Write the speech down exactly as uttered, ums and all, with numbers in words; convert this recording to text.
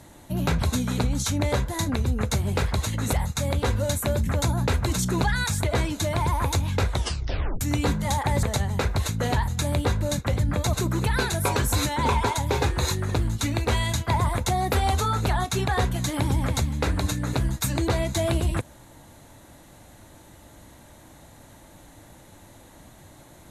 握りしめたみてうざってい法則をぶち壊していけついたじゃだって一歩でもここから進め不安な風をかき分けて冷てい